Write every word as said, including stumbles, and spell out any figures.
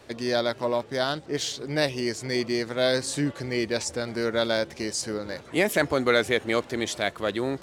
jelek alapján, és nehéz négy évre, szűk négy esztendőre lehet készülni. Ilyen szempontból azért mi optimisták vagyunk,